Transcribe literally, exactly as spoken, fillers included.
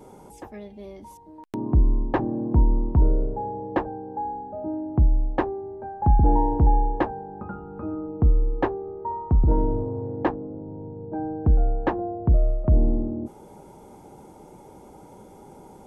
for this.